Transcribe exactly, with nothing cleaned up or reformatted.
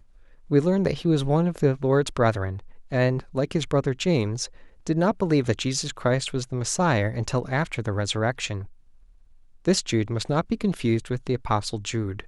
We learn that he was one of the Lord's brethren, and, like his brother James, did not believe that Jesus Christ was the Messiah until after the resurrection. This Jude must not be confused with the Apostle Jude.